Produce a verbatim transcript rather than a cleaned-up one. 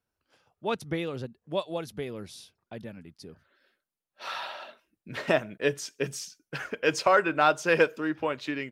What's Baylor's what what is Baylor's identity to? Man, it's it's it's hard to not say a three-point shooting